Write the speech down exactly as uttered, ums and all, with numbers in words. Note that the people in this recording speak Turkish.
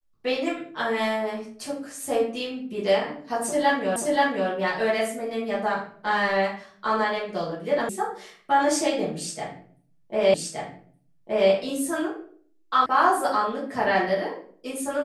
Benim eee, çok sevdiğim biri hatırlamıyorum. Hatırlamıyorum yani öğretmenim ya da eee anneannem de olabilir ama insan bana şey demişti. Eee, işte eee, insanın bazı anlık kararları insanın